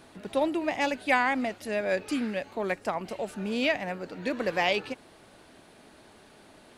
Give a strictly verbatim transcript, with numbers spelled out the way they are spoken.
Beton doen we elk jaar met uh, tien collectanten of meer en hebben we dubbele wijken.